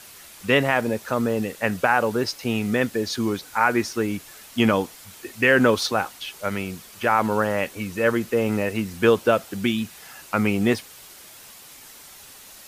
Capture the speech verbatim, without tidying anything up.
then having to come in and, and battle this team, Memphis, who is obviously, you know, they're no slouch. I mean, Ja Morant, he's everything that he's built up to be. I mean, this